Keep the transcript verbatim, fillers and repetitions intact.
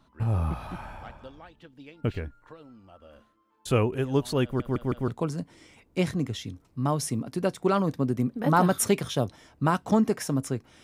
Okay. So it looks like we're... we're, we're, we're... כל זה, איך ניגשים? מה עושים? את יודעת שכולנו מתמודדים. מה מצחיק עכשיו? מה הקונטקסט המצחיק?